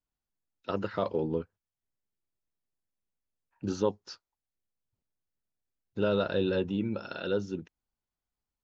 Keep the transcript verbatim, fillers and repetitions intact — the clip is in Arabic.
عندك حق والله. بالظبط. لا لا، القديم ألذ